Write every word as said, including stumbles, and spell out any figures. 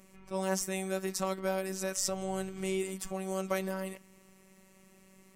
The last thing that they talk about is that someone made a twenty-one by nine